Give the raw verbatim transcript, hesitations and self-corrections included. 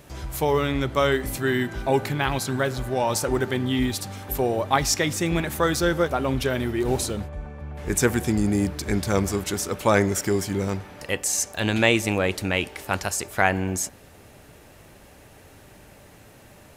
Following the boat through old canals and reservoirs that would have been used for ice skating when it froze over, that long journey would be awesome. It's everything you need in terms of just applying the skills you learn. It's an amazing way to make fantastic friends.